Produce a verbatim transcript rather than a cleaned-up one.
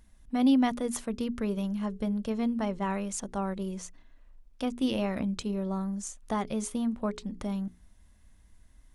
Many methods for deep breathing have been given by various authorities. Get the air into your lungs. That is the important thing.